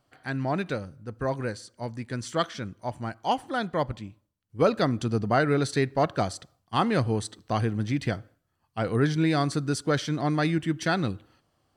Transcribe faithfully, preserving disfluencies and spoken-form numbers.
and monitor the progress of the construction of my off-plan property. Welcome to the Dubai Real Estate Podcast. I'm your host, Tahir Majithia. I originally answered this question on my YouTube channel.